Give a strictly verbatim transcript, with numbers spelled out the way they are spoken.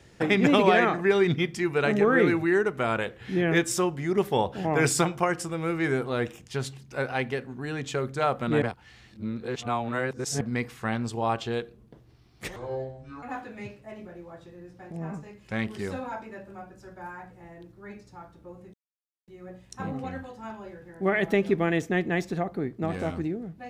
I know, I really need to, but Don't I get worry. really weird about it. Yeah. It's so beautiful. Oh. There's some parts of the movie that, like, just, I, I get really choked up, and yeah. I this make friends watch it. I don't have to make anybody watch it. It is fantastic. Yeah. Thank We're you. We're so happy that the Muppets are back, and great to talk to both of you, and have thank a wonderful you. time while you're here. Well, thank you, Bonnie. It's nice, nice to talk with you. Not yeah. talk with you. Nice